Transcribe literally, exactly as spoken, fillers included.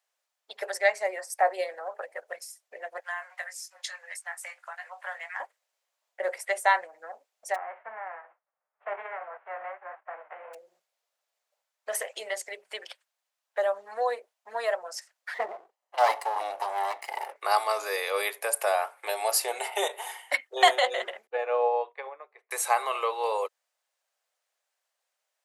y que pues gracias a Dios está bien, ¿no? Porque pues desafortunadamente a veces muchos bebés nacen con algún problema, pero que esté sano, ¿no? O sea, es una serie de emociones bastante, no sé, indescriptible, pero muy, muy hermosa. Ay, qué bonito, que nada más de oírte hasta me emocioné. eh, pero qué bueno que esté sano luego.